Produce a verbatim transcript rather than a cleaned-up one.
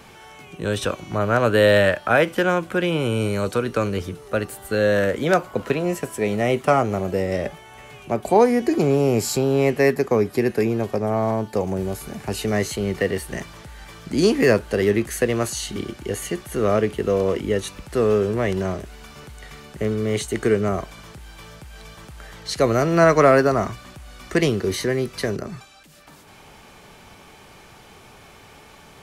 よいしょ。まあ、なので、相手のプリンをトリトンで引っ張りつつ、今ここプリンセスがいないターンなので、まあ、こういう時に親衛隊とかをいけるといいのかなと思いますね。端前親衛隊ですね。で、インフェだったらより腐りますし、いや、説はあるけど、いや、ちょっとうまいな。延命してくるな。しかもなんならこれあれだな。プリンが後ろに行っちゃうんだな。